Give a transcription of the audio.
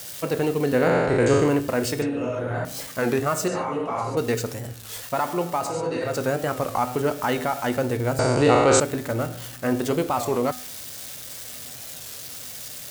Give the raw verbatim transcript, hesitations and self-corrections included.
देखने को मिल जाएगा जो कि मैंने प्राइवेसी के लिए रखा है। एंड यहाँ से आप लोग पासवर्ड को देख सकते हैं। और आप लोग पासवर्ड को देखना चाहते हैं तो यहाँ पर आपको जो है आई का आइकन दिखेगा, सिंपली आपको इसका क्लिक करना एंड जो भी पासवर्ड होगा